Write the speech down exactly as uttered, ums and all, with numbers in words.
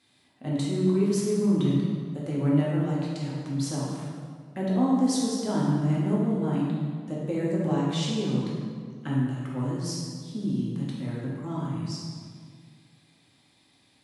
and too grievously wounded that they were never like to help themselves. And all this was done by a noble knight that bare the black shield, and that was he that bare the prize.